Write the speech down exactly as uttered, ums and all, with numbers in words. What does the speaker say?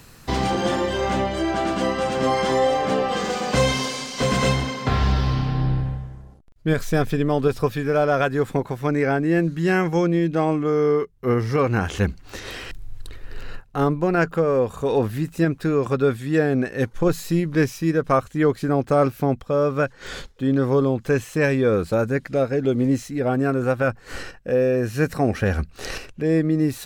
Merci infiniment d'être fidèle à la radio francophone iranienne. Bienvenue dans le euh, journal. Un bon accord au huitième tour de Vienne est possible si les partis occidentaux font preuve d'une volonté sérieuse, a déclaré le ministre iranien des Affaires étrangères. Les ministres